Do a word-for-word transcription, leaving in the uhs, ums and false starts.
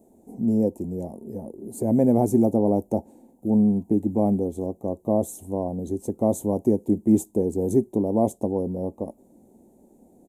mietin. Ja, ja sehän menee vähän sillä tavalla, että kun Peaky Blinders alkaa kasvaa, niin sitten se kasvaa tiettyyn pisteeseen. Sitten tulee vastavoima, joka